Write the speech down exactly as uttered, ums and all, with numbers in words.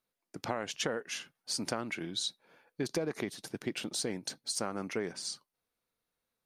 The parish church, Saint Andrew's, is dedicated to the patron saint San Andreas.